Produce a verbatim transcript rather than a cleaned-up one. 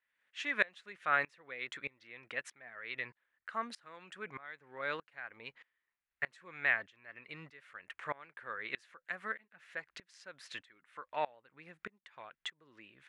She eventually finds her way to India and gets married, and comes home to admire the Royal Academy, and to imagine that an indifferent prawn curry is forever an effective substitute for all that we have been taught to believe.